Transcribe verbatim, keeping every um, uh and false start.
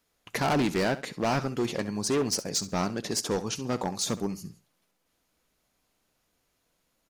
Kaliwerk waren durch eine Museumseisenbahn mit historischen Waggons verbunden.